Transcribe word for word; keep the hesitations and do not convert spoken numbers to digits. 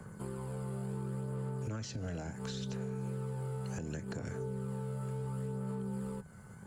Nice and relaxed, and let go.